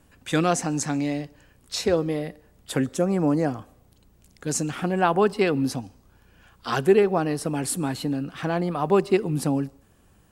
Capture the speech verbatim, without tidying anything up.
변화산상의 체험의 절정이 뭐냐? 그것은 하늘 아버지의 음성, 아들에 관해서 말씀하시는 하나님 아버지의 음성을